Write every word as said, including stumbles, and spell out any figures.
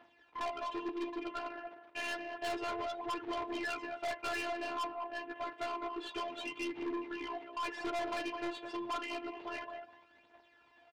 Stone seeking real, I said I might invest some money in the plant.